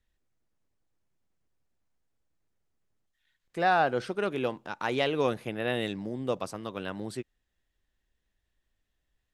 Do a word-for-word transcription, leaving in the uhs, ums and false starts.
Claro, yo creo que lo, hay algo en general en el mundo pasando con la música.